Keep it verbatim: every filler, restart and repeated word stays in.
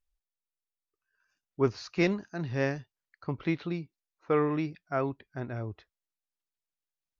with skin and hair completely, thoroughly out and out.